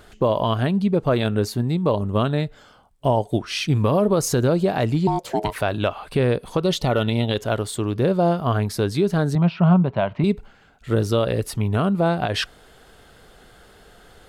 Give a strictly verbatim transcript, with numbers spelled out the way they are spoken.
با آهنگی به پایان رسوندیم با عنوان آغوش، این بار با صدای علی فلاح که خودش ترانه این قطعه رو سروده و آهنگسازی و تنظیمش رو هم به ترتیب رضا اطمینان و اشک